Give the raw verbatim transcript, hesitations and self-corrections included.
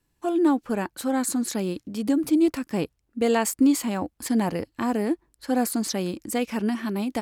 फलनावफोरा सरासनस्रायै दिदोमथिनि थाखाय बेलास्टनि सायाव सोनारो आरो सरासनस्रायै जायखारनो हानाय दाथाय।